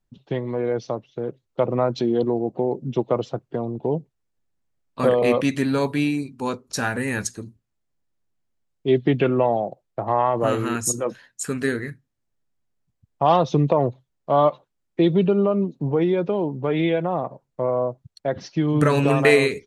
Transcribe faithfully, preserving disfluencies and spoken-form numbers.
Think मेरे हिसाब से करना चाहिए लोगों को, जो कर सकते हैं उनको। और एपी ढिल्लों भी बहुत चाह रहे हैं आजकल। एपी ढिल्लों, हाँ हाँ भाई हाँ, सु, मतलब। सुनते हो क्या? हाँ सुनता हूँ। एपी ढिल्लों वही है तो, वही है ना, एक्सक्यूज गाना ब्राउन मुंडे। है।